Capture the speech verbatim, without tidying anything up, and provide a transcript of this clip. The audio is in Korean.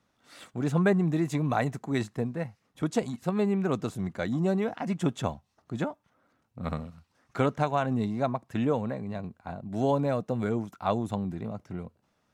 우리 선배님들이 지금 많이 듣고 계실 텐데 좋죠. 선배님들 어떻습니까? 이 년이면 아직 좋죠. 그죠? 어. 그렇다고 하는 얘기가 막 들려오네. 그냥 아, 무언의 어떤 외우, 아우성들이 막 들려.